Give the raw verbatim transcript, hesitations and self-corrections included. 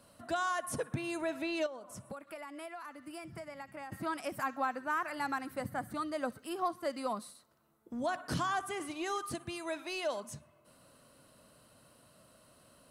God to be revealed. Porque el anhelo ardiente de la creación es aguardar la manifestación de los hijos de Dios. What causes you to be revealed?